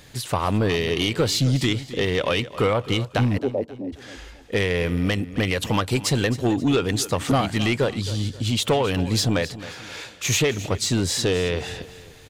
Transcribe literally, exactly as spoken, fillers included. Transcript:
for ham øh, ikke at sige det, øh, og ikke gøre det, der er det. Øh, men, men jeg tror, man kan ikke tage landbruget ud af Venstre, fordi Nej. det ligger i, i historien, ligesom at Socialdemokratiets øh,